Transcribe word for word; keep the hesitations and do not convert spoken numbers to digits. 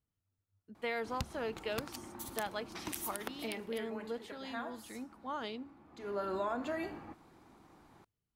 there's also a ghost that likes to party and, we and literally will drink wine. Do a load of laundry.